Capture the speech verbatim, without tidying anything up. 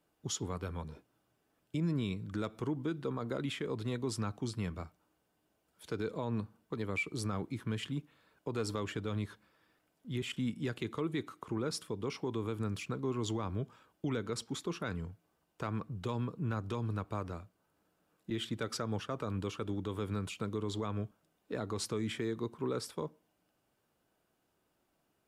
usuwa demony. Inni dla próby domagali się od niego znaku z nieba. Wtedy on, ponieważ znał ich myśli, odezwał się do nich: jeśli jakiekolwiek królestwo doszło do wewnętrznego rozłamu, ulega spustoszeniu. Tam dom na dom napada. Jeśli tak samo szatan doszedł do wewnętrznego rozłamu, jak ostoi się jego królestwo?